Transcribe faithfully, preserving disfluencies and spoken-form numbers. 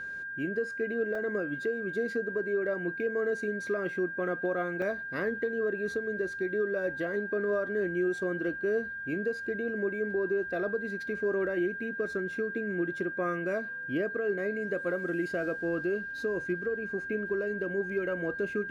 இந்த ஸ்கெடியூல்ல நம்ம விஜய் விஜய் சேதுபதியோட முக்கியமான சீன்ஸ்லாம் ஷூட் பண்ண போறாங்க. ஆண்டனி வர்கீஸும் இந்த ஸ்கெடியூல்ல ஜாயின் பண்ணுவார்னு நியூஸ் வந்திருக்கு. இந்த ஸ்கெடியூல் முடியும் போது தளபதி சிக்ஸ்டி ஃபோரோட eighty percent shooting முடிச்சிருப்பாங்க. April nine இந்த படம் ரிலீஸ் ஆக போகுது. ஸோ பிப்ரவரி பிப்டீன் குள்ள இந்த மூவியோட மொத்த ஷூட்டிங்